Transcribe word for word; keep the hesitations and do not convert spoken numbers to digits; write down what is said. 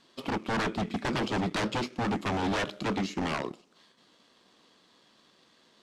L'estructura típica dels habitatges plurifamiliars tradicionals.